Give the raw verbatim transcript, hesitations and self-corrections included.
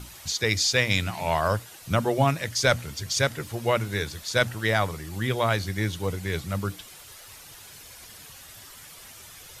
stay sane are, number one, acceptance. Accept it for what it is. Accept reality. Realize it is what it is. Number two,